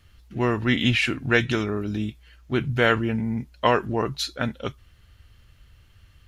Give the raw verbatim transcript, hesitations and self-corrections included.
were reissued regularly with variant artworks and